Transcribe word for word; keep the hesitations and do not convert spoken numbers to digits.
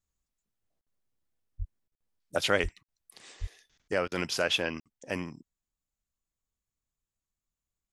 That's right. Yeah, it was an obsession. And